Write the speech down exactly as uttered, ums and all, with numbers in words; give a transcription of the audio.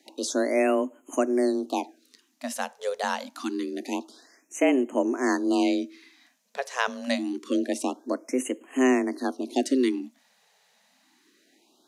อิสราเอลคนหนึ่งกับกษัตริย์โยดาอีกคนหนึ่งนะครับเช่นผมอ่านในพระธรรมหนึ่งพลกษัตริย์บทที่สิบห้านะครับในข้อที่หนึ่ง